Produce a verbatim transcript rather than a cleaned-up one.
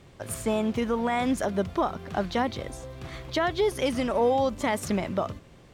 sin through the lens of the book of Judges. Judges is an Old Testament book.